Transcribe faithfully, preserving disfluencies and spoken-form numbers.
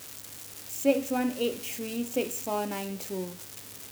six one eight three six four nine two